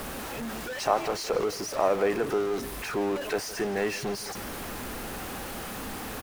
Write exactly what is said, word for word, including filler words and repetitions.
charter services are available to destinations